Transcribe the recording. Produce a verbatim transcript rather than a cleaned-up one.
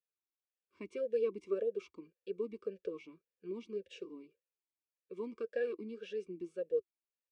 Хотел бы я быть воробушком и Бобиком тоже, можно и пчелой. Вон какая у них жизнь беззаботная.